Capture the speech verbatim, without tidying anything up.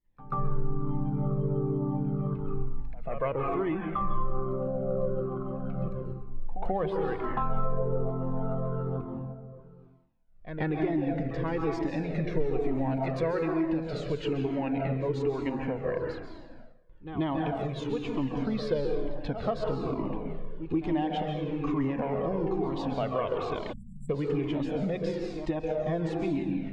Vibrato three, chorus three. And again, you can tie this to any control if you want. It's already linked up to switch number one in most organ programs. Now, if we switch from preset to custom mode, we can actually create our own chorus and vibrato setting. So we can adjust the mix, depth, and speed